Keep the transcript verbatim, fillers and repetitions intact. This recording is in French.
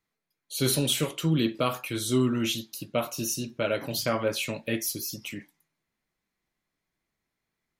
Ce sont surtout les parcs zoologiques qui participent à la conservation ex situ.